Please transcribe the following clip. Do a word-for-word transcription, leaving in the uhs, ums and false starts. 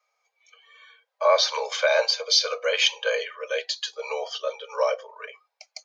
Arsenal fans have a celebration day related to the North London rivalry.